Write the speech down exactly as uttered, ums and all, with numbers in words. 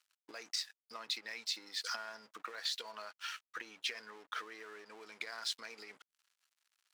late nineteen eighties and progressed on a pretty general career in oil and gas, mainly